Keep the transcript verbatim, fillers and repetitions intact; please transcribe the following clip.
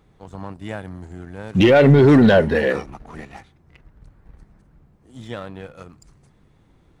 O zaman diğer mühürler... Diğer mühür nerede? Kuleler. Yani...